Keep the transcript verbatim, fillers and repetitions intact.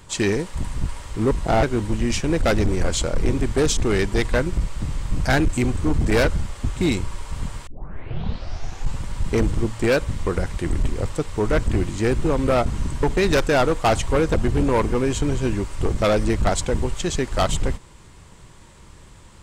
চেয়ে লোকটাকে বুঝিয়ে শুনে কাজে নিয়ে আসা। In the best way they can and improve দেয়ার কি ইমপ্রুভ দেয়ার প্রোডাক্টিভিটি, অর্থাৎ প্রোডাক্টিভিটি যেহেতু আমরা ওকে যাতে আরো কাজ করে তা বিভিন্ন অর্গানাইজেশনের সাথে যুক্ত, তারা যে কাজটা করছে সেই কাজটা